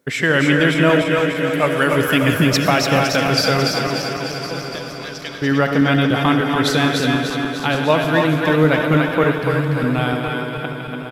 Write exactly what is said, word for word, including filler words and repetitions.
For sure. I mean, there's no cover everything in these podcast episodes. We recommend it one hundred percent, and I love reading through it. I couldn't put it down, and uh,